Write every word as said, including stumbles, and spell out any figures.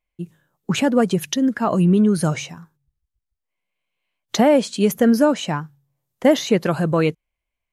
usiadła dziewczynka o imieniu Zosia. Cześć, jestem Zosia. Też się trochę boję.